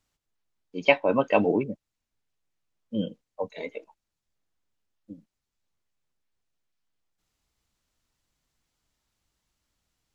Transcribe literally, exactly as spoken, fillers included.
thì chắc phải mất cả buổi nè. Ừ, ok thì ừ.